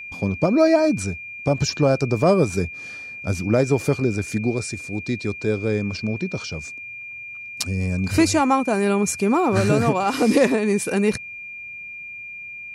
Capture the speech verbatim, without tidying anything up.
נכון, פעם לא היה את זה. פעם פשוט לא היה את הדבר הזה. אז אולי זה הופך לאיזו פיגורה ספרותית יותר משמעותית עכשיו. כפי שאמרת, אני לא מסכימה, אבל לא נורא. אני...